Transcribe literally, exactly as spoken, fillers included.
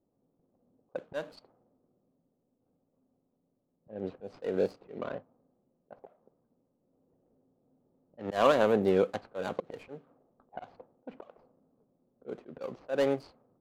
Click next. And I'm just going to save this to my desktop. And now I have a new Xcode application, test pushbots. Go to build settings,